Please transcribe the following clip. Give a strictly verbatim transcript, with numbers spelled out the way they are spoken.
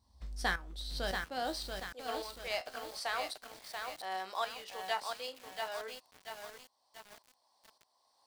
sounds. So sound. first, so you're going to want to create a couple of sounds. Um, I used Audacity. Audacity.